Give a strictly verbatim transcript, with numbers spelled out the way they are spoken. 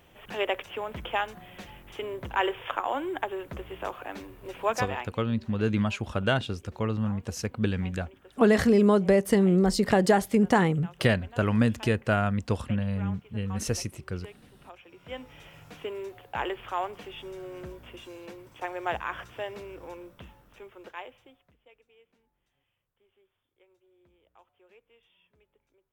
Redaktionskern sind alles Frauen, also das ist auch eine Vorgabe. אתה כל הזמן מתמודד עם משהו חדש, אז אתה כל הזמן מתעסק בלמידה. הולך ללמוד בעצם מה שנקרא just in time. כן, אתה לומד כי אתה מתוך necessity כזה. sind alles Frauen zwischen, zwischen, sagen wir mal, achtzehn und fünfunddreißig bisher gewesen, die sich irgendwie auch theoretisch mit, mit